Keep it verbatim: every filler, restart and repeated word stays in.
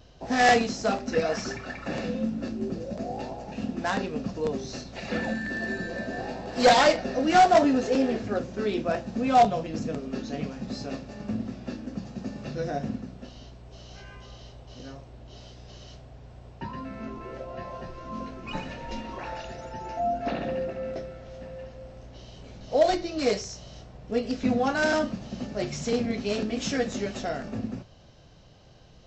Ah, you suck, Tails. Not even close. Yeah, I, we all know he was aiming for a three, but we all know he was gonna lose anyway, so. You know. Only thing is, when if you wanna like save your game, make sure it's your turn.